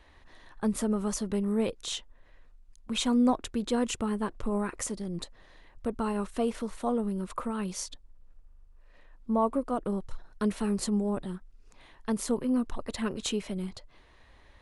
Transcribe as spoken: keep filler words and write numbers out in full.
and some of us have been rich. We shall not be judged by that poor accident, but by our faithful following of Christ." Margaret got up and found some water, and soaking her pocket handkerchief in it,